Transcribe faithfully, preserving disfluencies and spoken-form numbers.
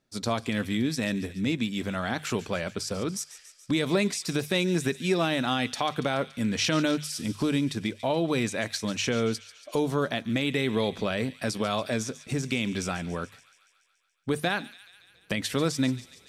Talk interviews, and maybe even our actual play episodes. We have links to the things that Eli and I talk about in the show notes, including to the always excellent shows over at Mayday Roleplay, as well as his game design work. With that, thanks for listening.